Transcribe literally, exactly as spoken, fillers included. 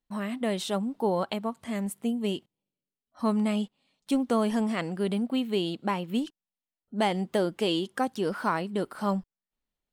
hóa đời sống của Epoch Times tiếng Việt. Hôm nay, chúng tôi hân hạnh gửi đến quý vị bài viết Bệnh tự kỷ có chữa khỏi được không?